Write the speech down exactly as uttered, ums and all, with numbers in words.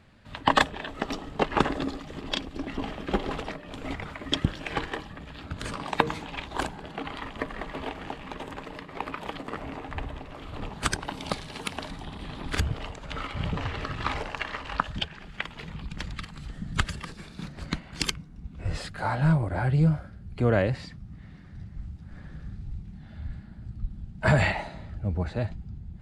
Escala, horario. ¿Qué hora es? A ver, no puede ser.